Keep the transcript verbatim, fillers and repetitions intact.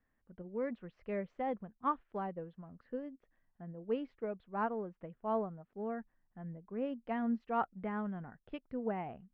But the words were scarce said when off fly those monks' hoods, and the waist ropes rattle as they fall on the floor, and the grey gowns drop down and are kicked away.